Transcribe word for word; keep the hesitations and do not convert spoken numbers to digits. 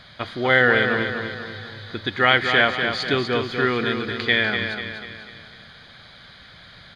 enough wear in them that the drive shaft will still go through and into the cams.